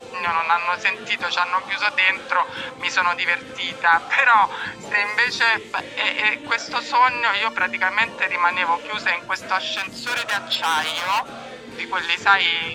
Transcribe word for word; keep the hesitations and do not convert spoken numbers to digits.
non hanno sentito, ci hanno chiuso dentro, mi sono divertita, però se invece e, e questo sogno io praticamente rimanevo chiusa in questo ascensore di acciaio, di quelli sai